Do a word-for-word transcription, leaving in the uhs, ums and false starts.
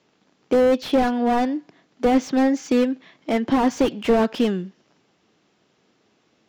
Teh Cheang Wan, Desmond Sim and Parsick Joaquim.